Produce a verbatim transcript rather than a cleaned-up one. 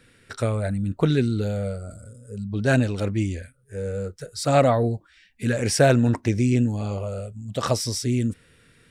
يعني من كل البلدان الغربية سارعوا إلى إرسال منقذين ومتخصصين.